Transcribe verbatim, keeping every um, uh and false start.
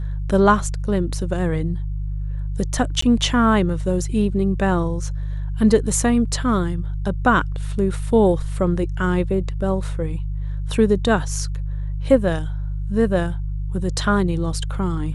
the last glimpse of Erin, the touching chime of those evening bells, and at the same time a bat flew forth from the ivied belfry, through the dusk, hither, thither, with a tiny lost cry.